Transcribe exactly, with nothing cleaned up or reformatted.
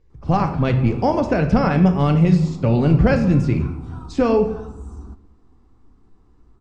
Clock might be almost out of time on his stolen presidency. So